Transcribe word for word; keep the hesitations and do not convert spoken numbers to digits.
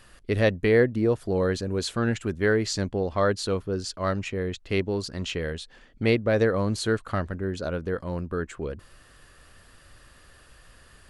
It had bare deal floors and was furnished with very simple hard sofas, armchairs, tables, and chairs, made by their own serf carpenters out of their own birch wood.